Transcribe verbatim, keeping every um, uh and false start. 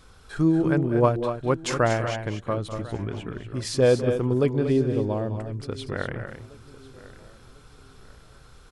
Who and what, what trash can cause people misery? He said with a malignity that alarmed Princess Mary.